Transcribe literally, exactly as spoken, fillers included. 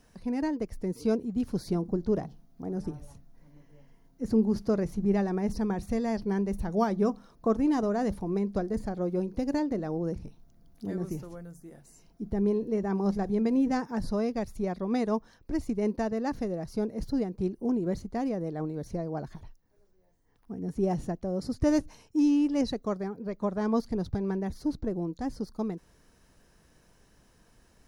General de Extensión y Difusión Cultural. Buenos días. Es un gusto recibir a la maestra Marcela Hernández Aguayo, coordinadora de Fomento al Desarrollo Integral de la U D G. Buenos días. Buenos días. Y también le damos la bienvenida a Zoe García Romero, presidenta de la Federación Estudiantil Universitaria de la Universidad de Guadalajara. Buenos días a todos ustedes y les recorda, recordamos que nos pueden mandar sus preguntas, sus comentarios.